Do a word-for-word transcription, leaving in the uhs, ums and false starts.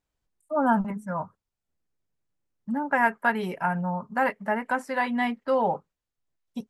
そうなんですよ。なんかやっぱり、あの、誰、誰かしらいないと、